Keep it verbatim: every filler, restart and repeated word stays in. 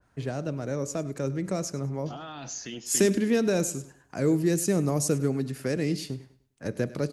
Jada, amarela, sabe? Aquelas bem clássicas, normal. Ah, sim, sim. Sempre vinha dessas. Aí eu vi assim, ó, nossa, veio uma diferente. É até pra